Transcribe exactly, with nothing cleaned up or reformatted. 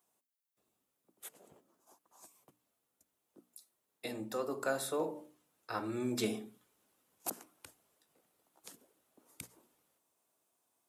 En todo caso, a M. Y.